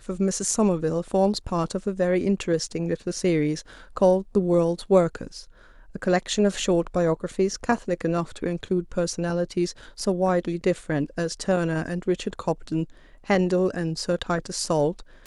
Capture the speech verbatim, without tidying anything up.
of Missus Somerville forms part of a very interesting little series called The World's Workers, a collection of short biographies Catholic enough to include personalities so widely different as Turner and Richard Cobden, Handel and Sir Titus Salt,